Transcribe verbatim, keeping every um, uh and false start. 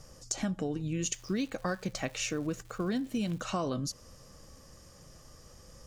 The temple used Greek architecture with Corinthian columns